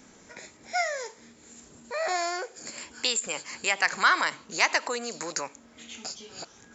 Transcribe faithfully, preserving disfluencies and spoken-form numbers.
песня я так мама я такой не буду